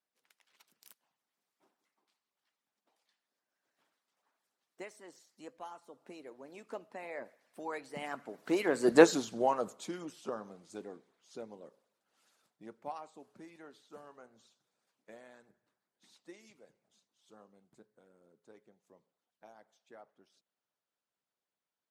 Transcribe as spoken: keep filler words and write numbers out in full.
This is the Apostle Peter. When you compare, for example, Peter said this is one of two sermons that are similar. The Apostle Peter's sermons and Stephen's sermon t- uh, taken from Acts chapter